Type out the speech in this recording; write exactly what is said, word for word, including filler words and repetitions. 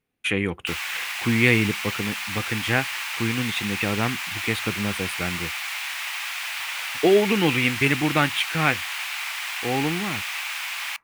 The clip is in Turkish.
şey yoktu. Kuyuya eğilip bakın, bakınca kuyunun içindeki adam bu kez kadına seslendi. Oğlun olayım, beni buradan çıkar. Oğlum var.